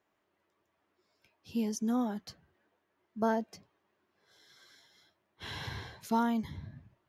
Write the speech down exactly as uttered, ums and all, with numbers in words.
He is not. But fine.